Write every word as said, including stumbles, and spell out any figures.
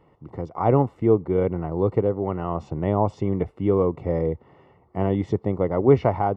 because I don't feel good, and I look at everyone else and they all seem to feel okay. And I used to think, like, I wish I had